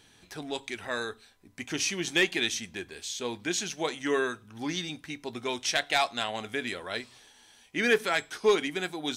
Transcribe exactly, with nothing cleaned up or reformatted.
to look at her because she was naked as she did this. So this is what you're leading people to go check out now on a video, right? Even if I could, even if it was